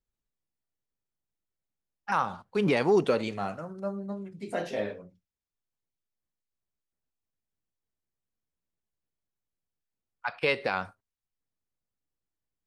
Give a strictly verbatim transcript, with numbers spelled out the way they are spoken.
Ah, quindi hai avuto Rima, non, non- non ti facevo. A che età?